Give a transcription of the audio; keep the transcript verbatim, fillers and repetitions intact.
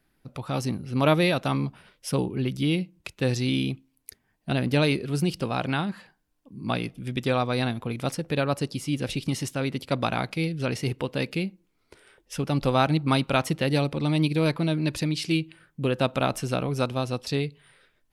pocházím z Moravy a tam jsou lidi, kteří, já nevím, dělají v různých továrnách, mají, vydělávají, já nevím, kolik, dvacet, dvacet pět tisíc a všichni si staví teďka baráky, vzali si hypotéky, jsou tam továrny, mají práci teď, ale podle mě nikdo jako ne, nepřemýšlí, bude ta práce za rok, za dva, za tři,